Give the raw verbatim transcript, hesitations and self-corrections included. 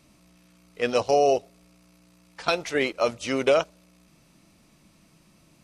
in the whole country of Judah.